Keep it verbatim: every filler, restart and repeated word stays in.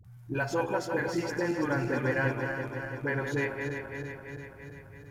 Las hojas persisten durante el verano, pero se